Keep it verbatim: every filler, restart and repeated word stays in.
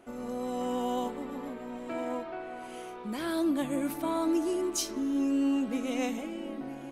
男儿芳音情烈。